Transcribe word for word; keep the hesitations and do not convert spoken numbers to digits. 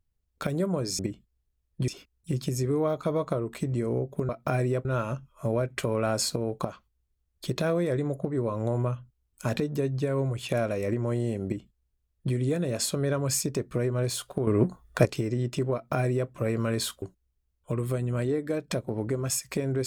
Kanyomozi ye kizibe wa Kabaka Lukidi owookuna Alyabuna owa Ttoola asooka. Kitaawe yali mukubi wa ngoma ate jjajjaawe mukyala yali muyimbi. Juliana yasomera mu City Primary School kati eriyitibwa Alia Primary School. Oluvannyuma yeegatta ku Bugema Secondary